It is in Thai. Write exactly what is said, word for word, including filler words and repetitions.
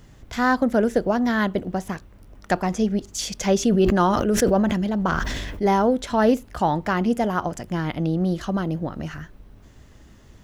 ถ้าคุณเฟิร์นรู้สึกว่างานเป็นอุปสรรคกับการใช้ใช้ชีวิตเนาะรู้สึกว่ามันทำให้ลำบากแล้วช้อยส์ของการที่จะลาออกจากงานอันนี้มีเข้ามาในหัวไหมคะ